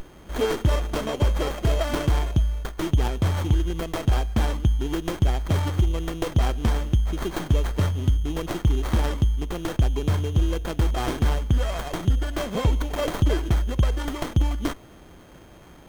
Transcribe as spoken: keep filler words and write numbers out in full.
Hold up, when I watch out for me. The girl said she will remember that time. Me with no dark like the thing on in the bad man. She said she just got me, me want to kill time. Me can let her go now, me will let her go by night. Yeah, you don't know how to escape. Your body look good.